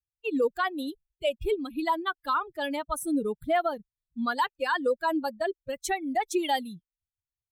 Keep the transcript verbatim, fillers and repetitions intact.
लोकांनी तेथील महिलांना काम करण्यापासून रोखल्यावर मला त्या लोकांबद्दल प्रचंड चीड आली.